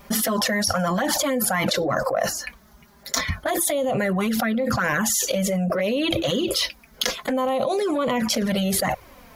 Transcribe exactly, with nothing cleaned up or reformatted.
filters on the left-hand side to work with. Let's say that my Wayfinder class is in grade eight and that I only want activities that